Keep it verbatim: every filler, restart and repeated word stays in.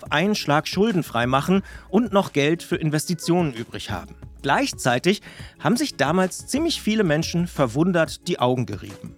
einen Schlag schuldenfrei machen und noch Geld für Investitionen übrig haben. Gleichzeitig haben sich damals ziemlich viele Menschen verwundert die Augen gerieben.